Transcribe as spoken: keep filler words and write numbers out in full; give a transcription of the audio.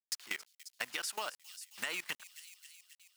Q. And guess what? Now you can